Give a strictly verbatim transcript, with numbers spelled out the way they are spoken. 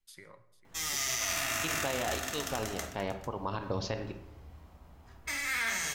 Mungkin kayak itu kali ya, kayak perumahan dosen gitu.